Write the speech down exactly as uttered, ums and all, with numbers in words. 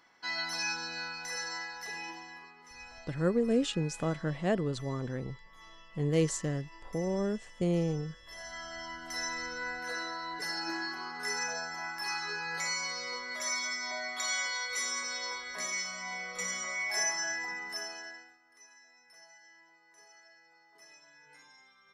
But her relations thought her head was wandering, and they said, "Poor thing."